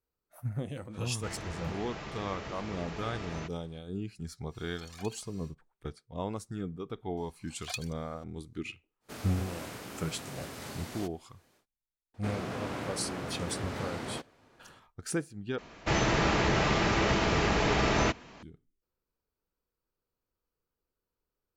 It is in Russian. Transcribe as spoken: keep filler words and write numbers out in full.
Я бы даже так сказал. Вот так. А мы, а Даня, Даня, они их не смотрели. Вот что надо покупать. А у нас нет, да, такого фьючерса на Мосбирже? Нет, точно нет. Ну, плохо. Ну, раз сейчас направились. А, кстати, я...